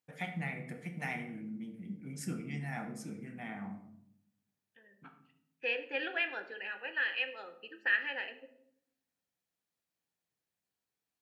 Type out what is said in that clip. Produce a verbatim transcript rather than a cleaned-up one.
khách này tập khách này mình phải ứng xử như nào ứng xử như nào. Ừ. thế thế lúc em ở trường đại học ấy là em ở ký túc xá hay là em